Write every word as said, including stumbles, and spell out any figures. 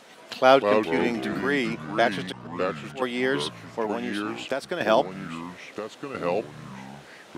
Cloud, Cloud computing degree, bachelor's degree, bachelor's four years, or one year. That's going to help. That's going to help.